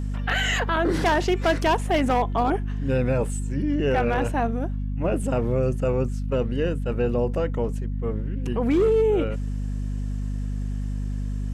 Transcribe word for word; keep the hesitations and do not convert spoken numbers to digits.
En Caché Podcast saison un. Bien, merci. Comment euh, ça va? Moi, ça va, ça va super bien. Ça fait longtemps qu'on s'est pas vu. Oui! Euh,